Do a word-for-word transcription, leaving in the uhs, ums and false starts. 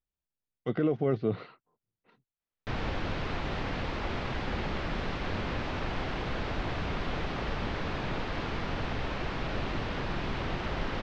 ¿Por qué lo fuerzo?